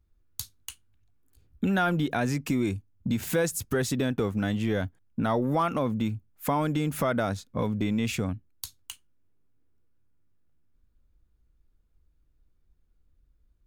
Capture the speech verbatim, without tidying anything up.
Nnamdi Azikiwe, the first president of Nigeria, na one of the founding fathers of the nation.